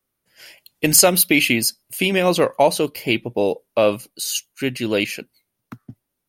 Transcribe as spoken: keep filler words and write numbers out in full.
In some species, females are also capable of stridulation.